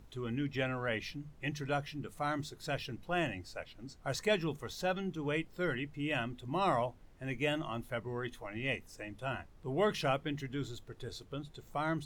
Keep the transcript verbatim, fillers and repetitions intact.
to a New Generation Introduction to Farm Succession Planning sessions are scheduled for seven to eight thirty p.m. tomorrow and again on February twenty-eighth, same time. The workshop introduces participants to farm